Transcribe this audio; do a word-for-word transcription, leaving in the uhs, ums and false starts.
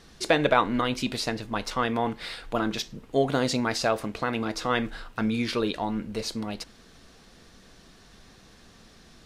spend about ninety percent of my time on. When I'm just organizing myself and planning my time, I'm usually on this My Time.